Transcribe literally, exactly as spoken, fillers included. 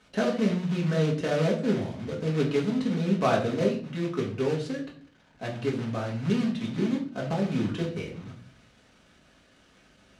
Tell him he may tell everyone that they were given to me by the late Duke of Dorset, and given by me to you, and by you to him.